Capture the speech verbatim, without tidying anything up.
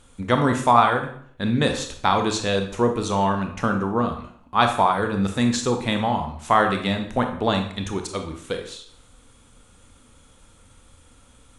Montgomery fired and missed, bowed his head, threw up his arm, and turned to run. I fired, and the thing still came on, fired again, point blank into its ugly face.